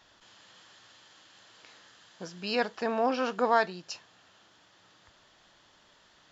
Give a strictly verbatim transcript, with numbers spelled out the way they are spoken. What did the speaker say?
сбер ты можешь говорить